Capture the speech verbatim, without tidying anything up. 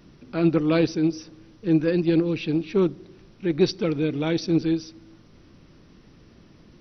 under license in the Indian Ocean should register their licenses